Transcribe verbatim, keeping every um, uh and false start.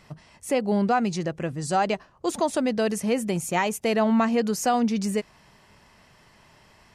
Segundo a medida provisória, os consumidores residenciais terão uma redução de dezesseis